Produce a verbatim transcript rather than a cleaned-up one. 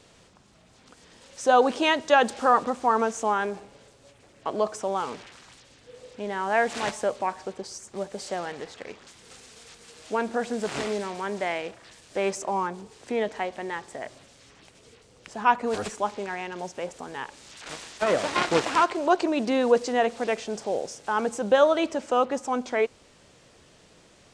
So we can't judge performance on looks alone. You know, there's my soapbox with the, with the show industry. One person's opinion on one day based on phenotype, and that's it. So how can we be selecting our animals based on that? So how, how can, what can we do with genetic prediction tools? Um, its ability to focus on traits